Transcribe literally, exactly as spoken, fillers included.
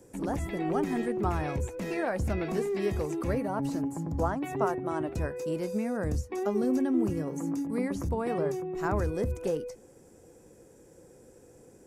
Less than one hundred miles. Here are some of this vehicle's great options: blind spot monitor, heated mirrors, aluminum wheels, rear spoiler, power lift gate,